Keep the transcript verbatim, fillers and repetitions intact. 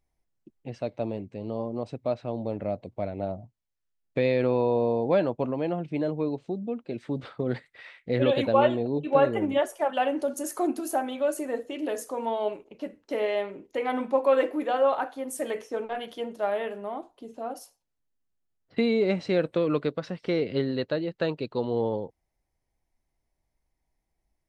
Exactamente, no, no se pasa un buen rato para nada. Pero bueno, por lo menos al final juego fútbol, que el fútbol es lo Pero que también igual, me gusta y igual bueno, tendrías que hablar entonces con tus amigos y decirles como que, que tengan un poco de cuidado a quién seleccionar y quién traer, ¿no? Quizás. sí, es cierto. Lo que pasa es que el detalle está en que como